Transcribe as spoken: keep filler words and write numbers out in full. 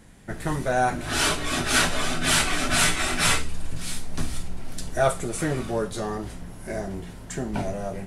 I come back after the fingerboard's on and trim that out.